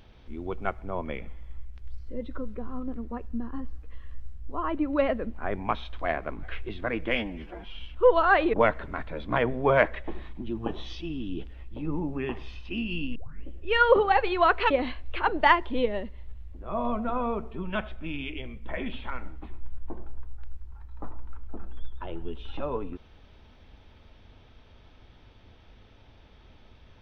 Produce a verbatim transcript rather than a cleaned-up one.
You would not know me. Surgical gown and a white mask. Why do you wear them? I must wear them. It's very dangerous. Who are you? Work matters. My work. You will see. You will see. You, whoever you are, come here. Come back here. No, no, do not be impatient. I will show you.